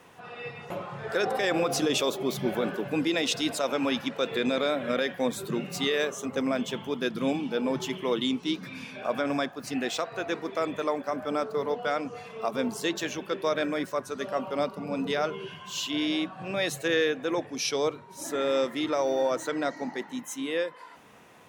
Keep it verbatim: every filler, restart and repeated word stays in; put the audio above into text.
Cred că emoțiile și-au spus cuvântul. Cum bine știți, avem o echipă tânără, în reconstrucție, suntem la început de drum, de nou ciclu olimpic, avem numai puțin de șapte debutante la un campionat european, avem zece jucătoare noi față de campionatul mondial și nu este deloc ușor să vii la o asemenea competiție